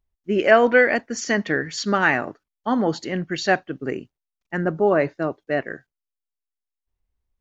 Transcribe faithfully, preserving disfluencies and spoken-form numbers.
The elder at the center smiled, almost imperceptibly, and the boy felt better.